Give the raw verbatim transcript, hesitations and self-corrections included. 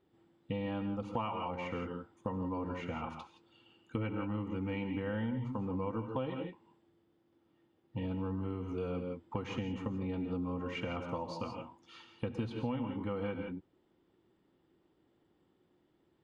and the flat washer from the motor shaft. Go ahead and remove the main bearing from the motor plate and remove the bushing from the end of the motor shaft also. At this point, we can go ahead and